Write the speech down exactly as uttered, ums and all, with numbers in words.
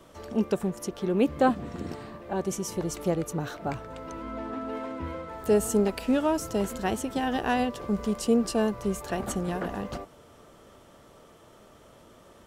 Unter fünfzig Kilometer, das ist für das Pferd jetzt machbar. Das sind der Kyros, der ist dreißig Jahre alt, und die Ginger, die ist dreizehn Jahre alt.